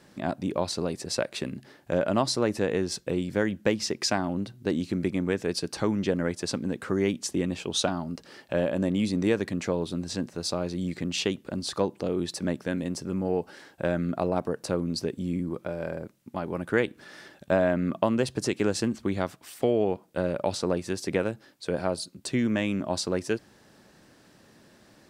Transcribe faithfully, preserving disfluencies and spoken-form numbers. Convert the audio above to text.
at the oscillator section. Uh, an oscillator is a very basic sound that you can begin with. It's a tone generator, something that creates the initial sound, uh, and then using the other controls and the synthesizer, you can shape and sculpt those to make them into the more um, elaborate tones that you uh, might want to create. Um, on this particular synth, we have four uh, oscillators together, so it has two main oscillators.